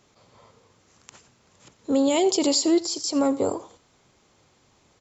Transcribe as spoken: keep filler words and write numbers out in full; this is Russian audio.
меня интересует ситимобил